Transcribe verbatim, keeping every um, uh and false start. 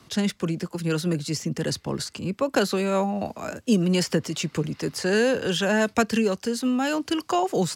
część polityków nie rozumie, gdzie jest interes Polski. I pokazują im niestety ci politycy, że patriotyzm mają tylko w ustach.